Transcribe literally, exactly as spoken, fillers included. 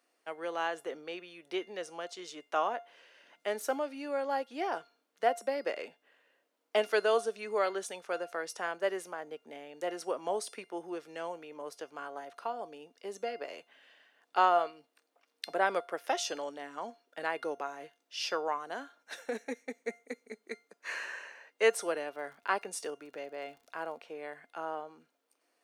I realized that maybe you didn't as much as you thought. And some of you are like, yeah, that's Bebe. And for those of you who are listening for the first time, that is my nickname. That is what most people who have known me most of my life call me, is Bebe. Um, but I'm a professional now, and I go by Sharana. It's whatever. I can still be Bebe. I don't care. Um,